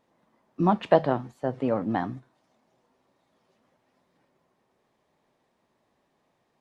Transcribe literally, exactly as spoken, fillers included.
"Much better," said the old man.